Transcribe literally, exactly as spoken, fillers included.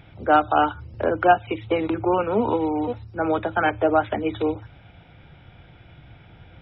gaafa gaaffiif deebii goonu namoota kan adda baasaniitu